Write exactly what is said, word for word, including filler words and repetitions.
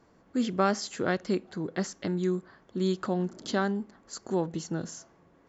which bus should I take to S M U Lee Kong Chian School of Business